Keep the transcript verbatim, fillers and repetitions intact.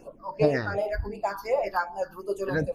ওকে, মানে এটা খুবই কাছে, এটা আপনার দ্রুত চলে আসতে